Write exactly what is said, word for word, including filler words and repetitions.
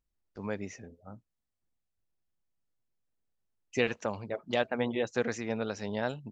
Tú me dices, ¿no? Cierto, ya, ya también yo ya estoy recibiendo la señal.